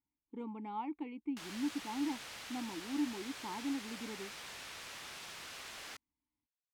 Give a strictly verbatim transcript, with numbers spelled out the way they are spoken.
ரொம்ப நாள் கழித்து இன்னைக்கு தாங்க நம்ம ஊரு மொழி காதுல விழுகிறது.